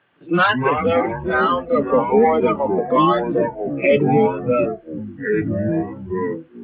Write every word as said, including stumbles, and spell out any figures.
It's not the very sound of the whoredom of the garden that Edward the